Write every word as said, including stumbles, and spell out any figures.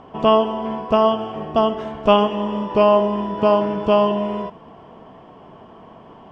bum bum bum bum bum bum bum.